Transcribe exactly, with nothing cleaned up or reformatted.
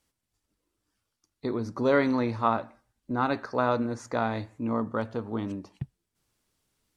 It was glaringly hot, not a cloud in the sky, nor breath of wind.